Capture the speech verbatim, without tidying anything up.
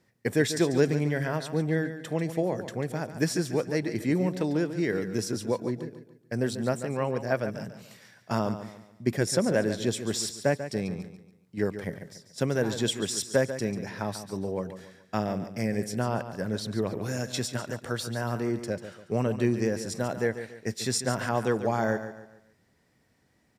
If they're still living in your house when you're twenty-four, twenty-five, this is what they do. If you want to live here, this is what we do. And there's nothing wrong with having that. Um, because some of that is just respecting your parents. Some of that is just respecting the house of the Lord. Um, and it's not, I know some people are like, well, it's just not their personality to want to do this. It's not their, it's just not how they're wired.